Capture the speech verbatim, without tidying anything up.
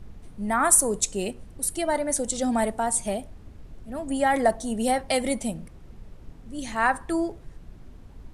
ना सोच के उसके बारे में सोचे जो हमारे पास है. You know we are lucky, we have everything. We have to